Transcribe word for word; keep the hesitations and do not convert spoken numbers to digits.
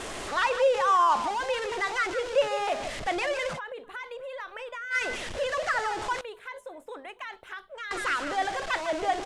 ไล่พี่ออกเพราะว่ามีเป็นพนักงานที่ดีแต่นี่มันเป็นความผิดพลาดที่พี่รับไม่ได้พี่ต้องการลงโทษมีขั้นสูงสุดด้วยการพักงานสามเดือนแล้วก็ตัดเงินเดือน